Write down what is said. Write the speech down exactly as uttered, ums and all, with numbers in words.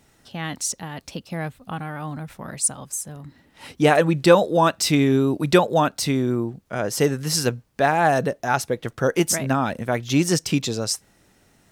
can't uh, take care of on our own or for ourselves. So, yeah, and we don't want to we don't want to uh, say that this is a bad aspect of prayer. It's right. not. In fact, Jesus teaches us